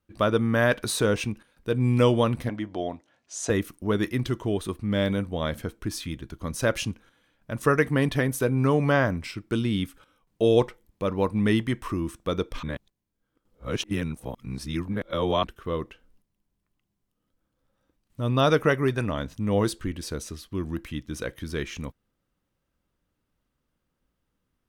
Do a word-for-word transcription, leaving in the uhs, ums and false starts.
by the mad assertion that no one can be born save where the intercourse of man and wife have preceded the conception, and Frederick maintains that no man should believe aught but what may be proved by the Pane. Quote. Now neither Gregory the Ninth nor his predecessors will repeat this accusation of